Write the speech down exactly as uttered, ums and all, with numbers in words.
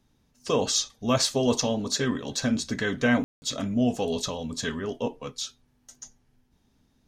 Thus, less volatile material tends to go downwards and more volatile material upwards.